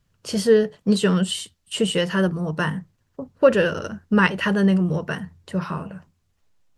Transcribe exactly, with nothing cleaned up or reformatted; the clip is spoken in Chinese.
其实你只用去去学它的模板，或或者买它的那个模板就好了。